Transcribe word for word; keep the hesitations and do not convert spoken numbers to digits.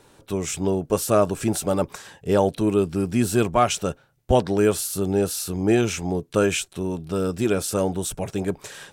No passado fim de semana. É a altura de dizer basta. Pode ler-se nesse mesmo texto da direção do Sporting.